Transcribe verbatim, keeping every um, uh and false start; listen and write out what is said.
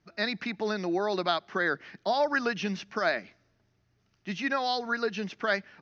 any people in the world about prayer. All religions pray. Did you know all religions pray?